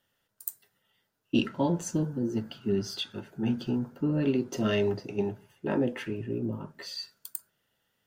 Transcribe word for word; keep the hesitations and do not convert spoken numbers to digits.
He also was accused of making poorly timed inflammatory remarks.